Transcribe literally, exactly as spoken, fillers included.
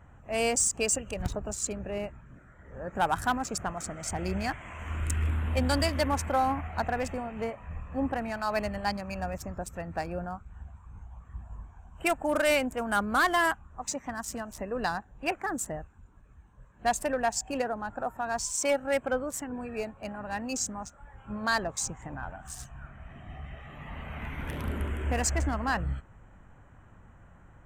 es, que es el que nosotros siempre trabajamos y estamos en esa línea, en donde él demostró a través de un, de un premio Nobel en el año mil novecientos treinta y uno qué ocurre entre una mala oxigenación celular y el cáncer. Las células killer o macrófagas se reproducen muy bien en organismos mal oxigenados. Pero es que es normal.